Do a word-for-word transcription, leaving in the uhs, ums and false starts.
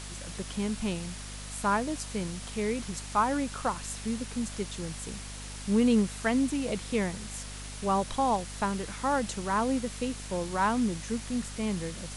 of the campaign, Silas Finn carried his fiery cross through the constituency, winning frenzied adherents, while Paul found it hard to rally the faithful round the drooping standard of